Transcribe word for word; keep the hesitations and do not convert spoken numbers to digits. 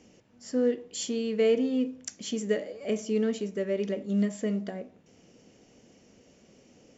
so she very she's the as you know she's the very like innocent type